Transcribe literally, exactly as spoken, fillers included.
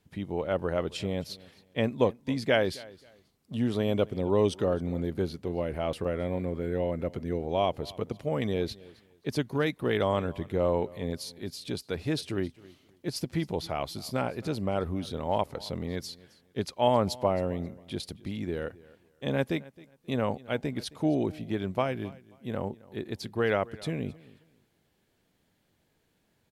people ever have a chance. And look, these guys usually end up in the Rose Garden when they visit the White House, right? I don't know that they all end up in the Oval Office, but the point is, it's a great, great honor to go, and it's it's just the history. It's the people's house. It's not. It doesn't matter who's in office. I mean, it's it's awe-inspiring just to be there, and I think you know I think it's cool if you get invited. You know, it, it's a great opportunity.